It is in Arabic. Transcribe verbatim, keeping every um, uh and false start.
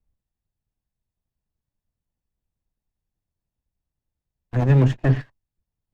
هذه المشكلة.